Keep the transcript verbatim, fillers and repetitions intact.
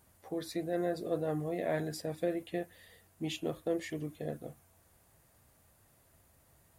پرسیدن از آدمهای اهل سفری که میشناختم شروع کردم.